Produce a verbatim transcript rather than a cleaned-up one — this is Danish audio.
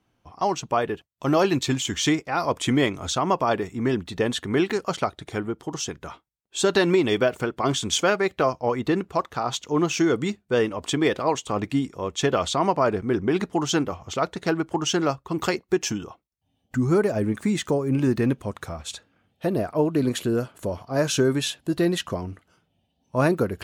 avlsarbejdet, og nøglen til succes er optimering og samarbejde imellem de danske mælke- og slagtekalveproducenter. Sådan mener i hvert fald branchens sværvægtere, og i denne podcast undersøger vi, hvad en optimeret avlsstrategi og tættere samarbejde mellem mælkeproducenter og slagtekalveproducenter konkret betyder. Du hørte Eivind Kvisgaard indlede denne podcast. Han er afdelingsleder for ejerservice ved Danish Crown, og han gør det